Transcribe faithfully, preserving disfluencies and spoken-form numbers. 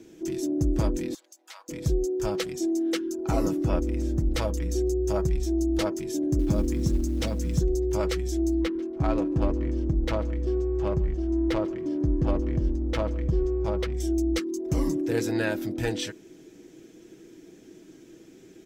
Puppies, puppies, puppies, puppies. I love puppies, puppies, puppies, puppies, puppies, puppies, puppies. I love puppies, puppies, puppies, puppies, puppies, puppies, puppies. There's an F in Pincher.